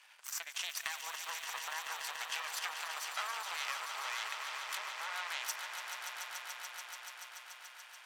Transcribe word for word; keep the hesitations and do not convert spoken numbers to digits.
City Chiefs now one three for the Broncos and the Jets starting us early every week. For the Brownies.